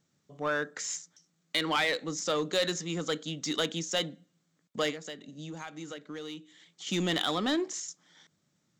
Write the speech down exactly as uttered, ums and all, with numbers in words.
works and why it was so good is because like you do, like you said, like I said, you have these like really human elements